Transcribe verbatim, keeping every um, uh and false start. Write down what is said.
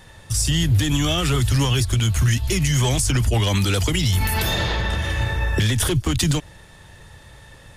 Si des nuages avec toujours un risque de pluie et du vent, c'est le programme de l'après-midi. Les très petites